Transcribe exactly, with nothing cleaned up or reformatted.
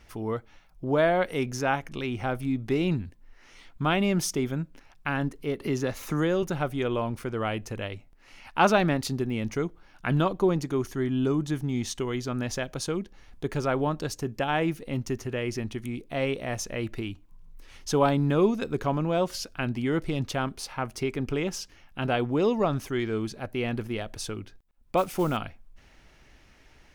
for Where Exactly Have You Been? My name's Stephen, and it is a thrill to have you along for the ride today. As I mentioned in the intro, I'm not going to go through loads of news stories on this episode because I want us to dive into today's interview ASAP. So I know that the Commonwealths and the European Champs have taken place, and I will run through those at the end of the episode. But for now,